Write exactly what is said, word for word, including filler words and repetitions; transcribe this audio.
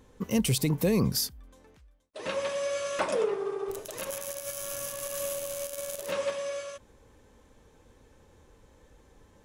interesting things.